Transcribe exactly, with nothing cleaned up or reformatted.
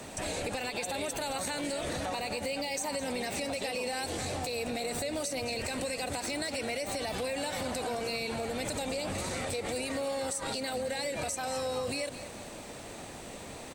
y para la que estamos trabajando para que tenga esa denominación de calidad que merecemos en el campo de Cartagena, que merece la Puebla, junto con el monumento también que pudimos inaugurar el pasado viernes.